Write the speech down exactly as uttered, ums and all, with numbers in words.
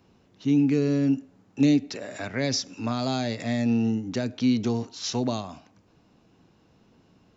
Ras Malai and Yaki Soba